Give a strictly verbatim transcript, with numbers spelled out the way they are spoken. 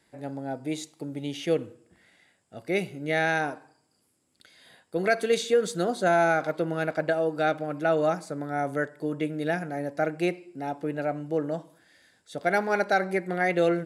nga mga best combination. Okay, nya congratulations no sa katong mga nakadaog gapong adlaw sa mga vert coding nila na na target na apoy na rumble no. So kanang mga na target mga idol